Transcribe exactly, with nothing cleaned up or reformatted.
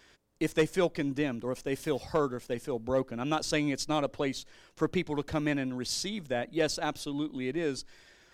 if they feel condemned or if they feel hurt or if they feel broken. I'm not saying it's not a place for people to come in and receive that. Yes, absolutely it is.